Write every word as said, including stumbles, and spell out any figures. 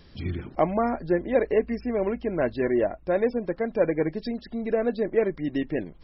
Amma jam'iyyar A P C mai mulkin Najeriya ta nesanta kanta daga rikicin cikin gida na jam'iyyar P D P.